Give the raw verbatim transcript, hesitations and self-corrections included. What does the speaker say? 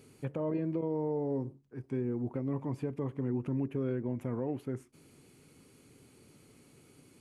He estado viendo, este, buscando unos conciertos que me gustan mucho de Guns N' Roses.